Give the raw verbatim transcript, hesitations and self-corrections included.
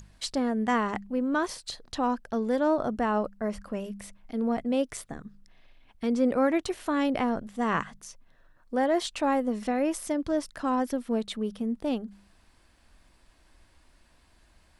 understand that, we must talk a little about earthquakes and what makes them. And in order to find out that, let us try the very simplest cause of which we can think.